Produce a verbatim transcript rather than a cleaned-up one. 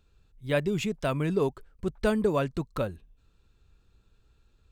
या दिवशी तामीळ लोक पुत्तांड वालतुक्कल